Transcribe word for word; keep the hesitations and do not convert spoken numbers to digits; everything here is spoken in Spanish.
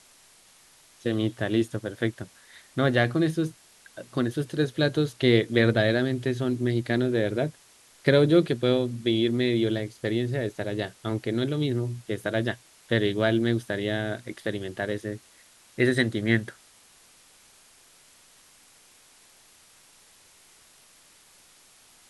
Semita, listo, perfecto. No, ya con estos, con estos tres platos que verdaderamente son mexicanos de verdad, creo yo que puedo vivir medio la experiencia de estar allá, aunque no es lo mismo que estar allá, pero igual me gustaría experimentar ese, ese sentimiento.